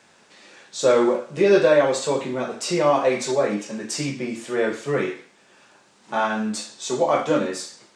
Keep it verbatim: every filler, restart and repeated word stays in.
So the other day I was talking about the T R eight oh eight and the T B three oh three, and so what I've done is